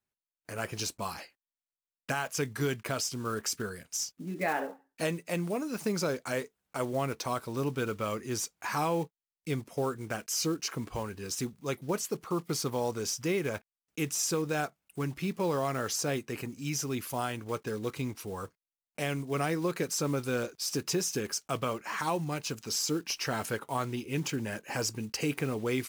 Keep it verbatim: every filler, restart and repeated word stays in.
and I can just buy. That's a good customer experience. You got it. And and one of the things I, I, I want to talk a little bit about is how important that search component is. See, like, what's the purpose of all this data? It's so that when people are on our site, they can easily find what they're looking for. And when I look at some of the statistics about how much of the search traffic on the internet has been taken away